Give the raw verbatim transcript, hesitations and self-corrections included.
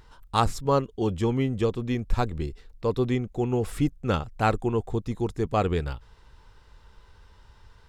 আসমান ও যমীন যতদিন থাকবে ততদিন কোন ফিতনা তার কোন ক্ষতি করতে পারবে না।